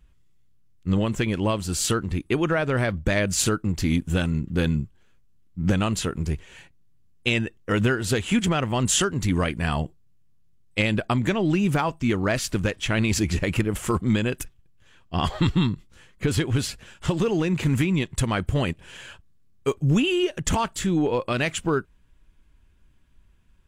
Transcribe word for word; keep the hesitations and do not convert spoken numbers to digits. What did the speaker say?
And the one thing it loves is certainty. It would rather have bad certainty than than than uncertainty. And or there's a huge amount of uncertainty right now. And I'm going to leave out the arrest of that Chinese executive for a minute, um, because it was a little inconvenient to my point. We talked to an expert